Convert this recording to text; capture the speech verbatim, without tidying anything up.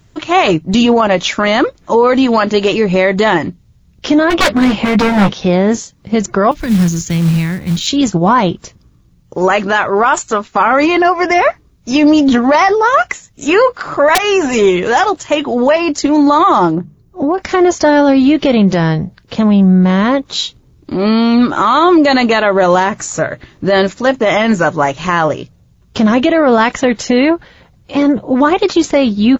Okay, do you want to trim or do you want to get your hair done? Can I get my hair done like his? His girlfriend has the same hair, and she's white. Like that Rastafarian over there? You mean dreadlocks? You crazy! That'll take way too long. What kind of style are you getting done? Can we match? Mm, I'm gonna get a relaxer, then flip the ends up like Hallie. Can I get a relaxer too? And why did you say you